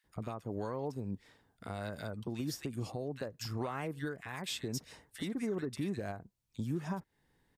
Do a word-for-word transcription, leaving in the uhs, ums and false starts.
about the world and uh, uh, beliefs that you hold that drive your actions, for you to be able to do that, you have